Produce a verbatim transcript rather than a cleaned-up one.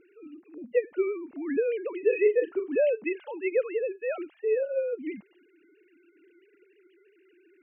Qu'est-ce que vous l'envisagez? Est-ce que vous la défendez, Gabriel Alber? C'est... Euh, oui.